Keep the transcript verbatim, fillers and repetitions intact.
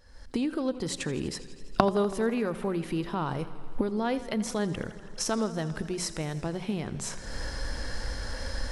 The eucalyptus trees, although thirty or forty feet high, were lithe and slender. Some of them could be spanned by the hands.